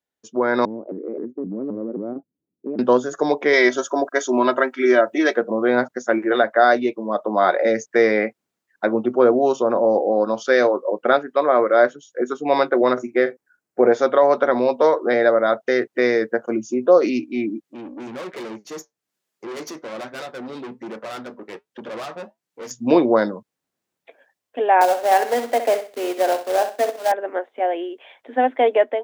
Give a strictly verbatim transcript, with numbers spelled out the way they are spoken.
bueno, es bueno, la verdad. Entonces, como que eso es como que suma una tranquilidad a ti de que tú no tengas que salir a la calle como a tomar este algún tipo de bus o, no- o, o no sé, o, o tránsito, no, la verdad, eso es, eso es sumamente bueno, así que por ese trabajo terremoto, eh, la verdad te, te, te felicito y, y, y, y no, y que le eches, le eches todas las ganas del mundo y tire para adelante porque tu trabajo es muy bueno. Claro, realmente que sí, te lo puedo asegurar demasiado. Y tú sabes que yo tengo